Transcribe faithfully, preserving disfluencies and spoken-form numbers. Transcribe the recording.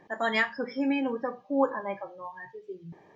แต่ตอนนี้คือพี่ไม่รู้จะพูดอะไรกับน้องแล้วจริงๆ